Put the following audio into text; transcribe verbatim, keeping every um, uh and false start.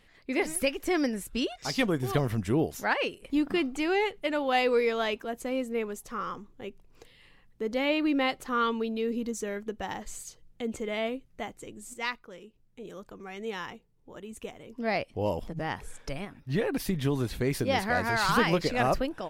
You're going to stick it to him in the speech? I can't believe this is coming from Jules. Right. You could do it in a way where you're like, let's say his name was Tom. Like, the day we met Tom, we knew he deserved the best. And today, that's exactly, and you look him right in the eye, what he's getting. Right. Whoa. The best. Damn. You had to see Jules' face in yeah, this, guys. Her, her She's like eyes. looking she got up. A twinkle.